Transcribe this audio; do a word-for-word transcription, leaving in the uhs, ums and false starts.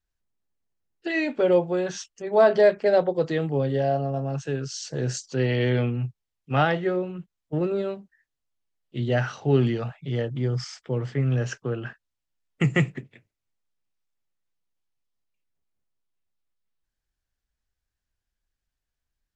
Sí, pero pues igual ya queda poco tiempo, ya nada más es este mayo, junio y ya julio y adiós, por fin la escuela.